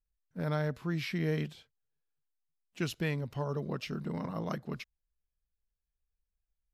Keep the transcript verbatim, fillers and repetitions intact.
And I appreciate just being a part of what you're doing. I like what you're